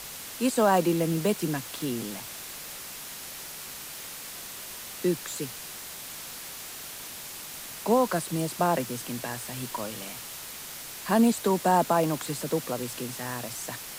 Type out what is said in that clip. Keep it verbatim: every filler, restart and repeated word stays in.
Isoäidilleni Betty McKeelle. Yksi. Kookas mies baaritiskin päässä hikoilee. Hän istuu pääpainuksissa tuplaviskinsä ääressä.